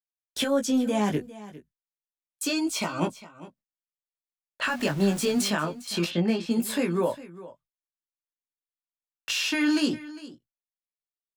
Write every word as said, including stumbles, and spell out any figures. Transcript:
強靭である。坚强。他表面坚强，其实内心脆弱。吃力。